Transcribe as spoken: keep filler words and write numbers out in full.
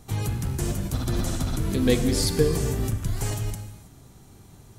You make me spin.